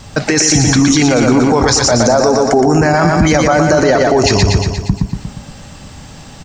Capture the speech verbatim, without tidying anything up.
Se incluyen al grupo respaldado por una amplia banda de apoyo.